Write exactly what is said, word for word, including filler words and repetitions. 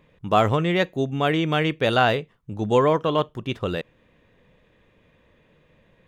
বাঢ়নীৰে কোব মাৰি মাৰি পেলাই গোবৰৰ তলত পুতি থলে